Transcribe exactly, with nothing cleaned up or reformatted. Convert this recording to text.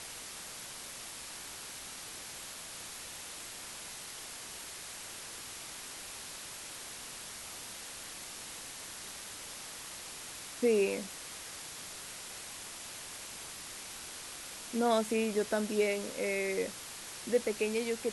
Sí, no, sí, yo también. Eh, de pequeña yo